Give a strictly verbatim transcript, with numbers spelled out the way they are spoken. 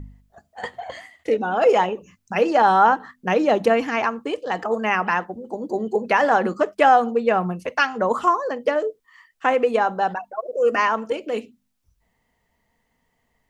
Thì bởi vậy nãy giờ nãy giờ chơi hai âm tiết là câu nào bà cũng cũng cũng cũng trả lời được hết trơn, bây giờ mình phải tăng độ khó lên chứ. Hay bây giờ bà bà đố tôi ba âm tiết đi.